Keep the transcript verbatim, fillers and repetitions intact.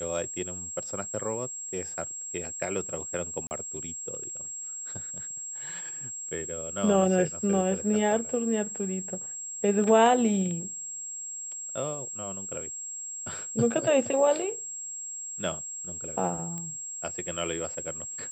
pero ahí tiene un personaje robot que es Art, que acá lo tradujeron como Arturito, digamos. Pero no, no, no, no sé, es, no sé no es ni Arthur ni Arturito. Es Wall-E. Oh, no, nunca la vi. ¿Nunca te dice Wall-E? No, nunca la vi. Ah. Así que no lo iba a sacar nunca.